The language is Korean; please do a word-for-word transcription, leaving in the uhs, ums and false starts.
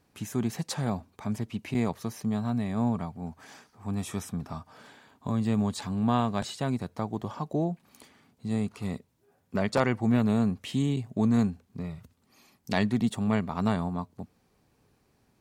빗소리 세차요. 밤새 비 피해 없었으면 하네요. 라고 보내주셨습니다. 어, 이제 뭐 장마가 시작이 됐다고도 하고, 이제 이렇게 날짜를 보면은 비 오는, 네, 날들이 정말 많아요. 막 뭐